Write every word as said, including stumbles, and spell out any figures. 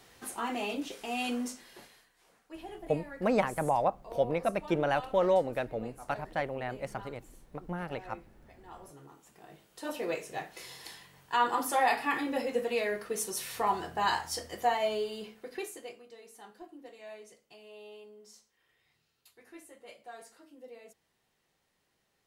I'm Ange andผมไม่อยากจะบอกว่าผมนี่ก็ไปกินมาแล้วทั่วโลกเหมือนกันผมประทับใจโรงแรม เอส สามสิบเอ็ด มากๆเลยครับ Two or three weeks ago. Um, I'm sorry, I can't remember who the video request was from, but they requested that we do some cooking videos and requested that those cooking videos